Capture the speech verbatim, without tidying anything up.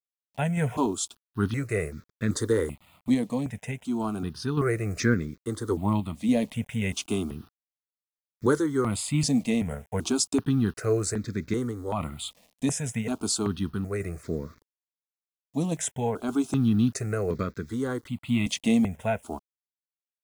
I'm your host, Review Game, and today, we are going to take you on an exhilarating journey into the world of V I P P H gaming. Whether you're a seasoned gamer or just dipping your toes into the gaming waters, this is the episode you've been waiting for. We'll explore everything you need to know about the V I P P H gaming platform.